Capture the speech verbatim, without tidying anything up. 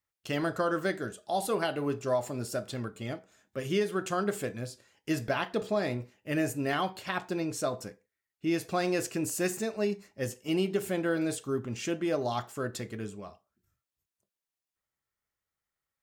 Cameron Carter-Vickers also had to withdraw from the September camp, but he has returned to fitness, is back to playing, and is now captaining Celtic. He is playing as consistently as any defender in this group and should be a lock for a ticket as well.